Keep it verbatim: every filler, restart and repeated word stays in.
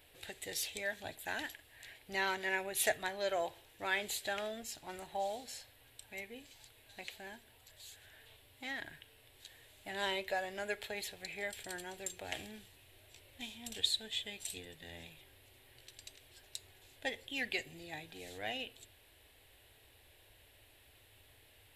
Put this here like that. Now and then I would set my little rhinestones on the holes, maybe, like that. Yeah. And I got another place over here for another button. My hands are so shaky today. But you're getting the idea, right?